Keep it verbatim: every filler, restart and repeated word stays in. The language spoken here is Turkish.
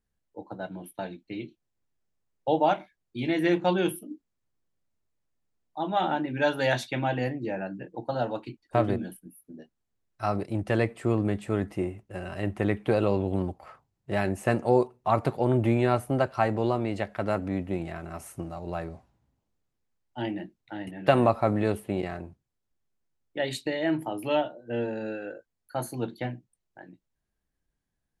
O kadar nostaljik değil. O var. Yine zevk alıyorsun. Ama hani biraz da yaş kemale erince herhalde o kadar vakit Tabii. öldürmüyorsun üstünde. Abi intellectual maturity, e, entelektüel olgunluk. Yani sen o artık onun dünyasında kaybolamayacak kadar büyüdün yani aslında olay o. Aynen, aynen Cidden öyle. bakabiliyorsun yani. Ya işte en fazla e, kasılırken hani